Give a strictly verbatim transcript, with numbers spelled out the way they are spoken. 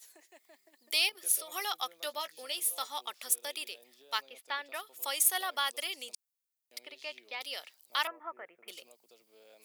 ଦେବ ଷୋହଳ ଅକ୍ଟୋବର ଉଣେଇଶଶହ ଅଠସ୍ତରୀରେ ପାକିସ୍ତାନର ଫୈସଲାବାଦରେ ନିଜ କ୍ରିକେଟ କ୍ୟାରିୟର ଆରମ୍ଭ କରିଥିଲେ।